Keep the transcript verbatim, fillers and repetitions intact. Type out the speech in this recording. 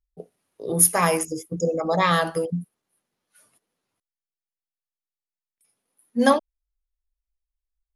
Os pais do futuro namorado. Não